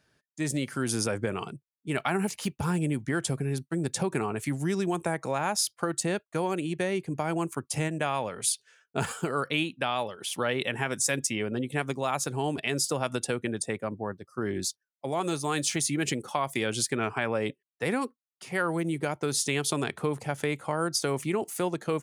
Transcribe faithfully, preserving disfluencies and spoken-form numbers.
Disney cruises I've been on. You know, I don't have to keep buying a new beer token. I just bring the token on. If you really want that glass, pro tip, go on eBay. You can buy one for ten dollars uh, or eight dollars, right? And have it sent to you. And then you can have the glass at home and still have the token to take on board the cruise. Along those lines, Tracy, you mentioned coffee. I was just going to highlight, they don't care when you got those stamps on that Cove Cafe card. So if you don't fill the Cove